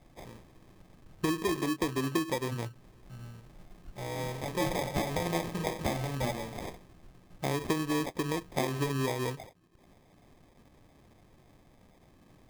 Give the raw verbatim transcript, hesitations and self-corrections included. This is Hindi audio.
बिल्कुल बिल्कुल बिल्कुल करेंगे। I can just make thousand dollars.